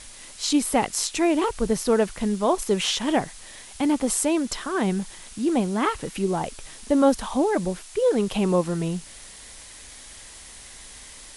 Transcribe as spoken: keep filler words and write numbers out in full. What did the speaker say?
She sat straight up with a sort of convulsive shudder, and at the same time, you may laugh if you like, the most horrible feeling came over me.